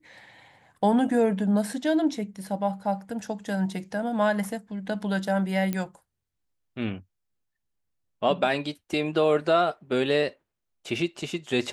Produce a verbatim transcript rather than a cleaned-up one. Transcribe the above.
Onu gördüm. Nasıl canım çekti. Sabah kalktım çok canım çekti ama maalesef burada bulacağım bir yer yok. Hmm. Valla ben gittiğimde orada böyle çeşit çeşit reçel